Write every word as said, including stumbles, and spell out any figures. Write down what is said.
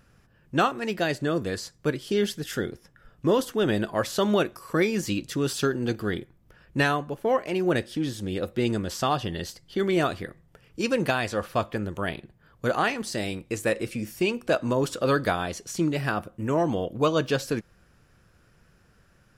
Not many guys know this, but here's the truth. Most women are somewhat crazy to a certain degree. Now, before anyone accuses me of being a misogynist, hear me out here. Even guys are fucked in the brain. What I am saying is that if you think that most other guys seem to have normal, well-adjusted